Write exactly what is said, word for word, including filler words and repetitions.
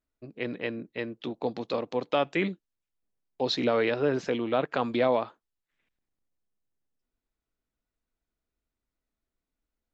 en, en, en tu computador portátil o si la veías desde el celular cambiaba.